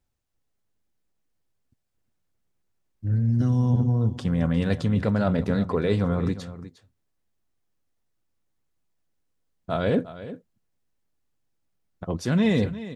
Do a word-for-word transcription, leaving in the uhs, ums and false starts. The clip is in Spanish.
No, que mi- a mí la química me la metió en el colegio, mejor dicho. A ver, las opciones.